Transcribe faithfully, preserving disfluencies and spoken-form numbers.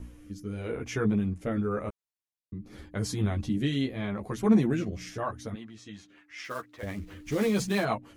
He's the chairman and founder of As Seen on T V, and of course one of the original sharks on A B C's Shark Tank. Joining us now